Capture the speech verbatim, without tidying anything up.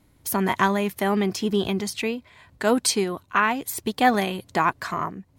on the L A film and T V industry, go to I speak L A dot com